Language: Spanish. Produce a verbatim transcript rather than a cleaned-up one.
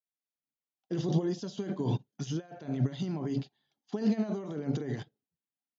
El futbolista sueco Zlatan Ibrahimović fue el ganador de la entrega.